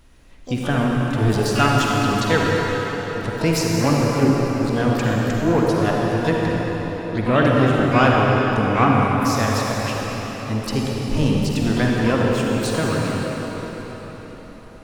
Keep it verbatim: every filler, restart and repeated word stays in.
He found, to his astonishment and terror, that the face of one recruit was now turned towards that of the victim, regarding his revival with the monorail satisfaction, and taking pains to prevent the others from discovering him.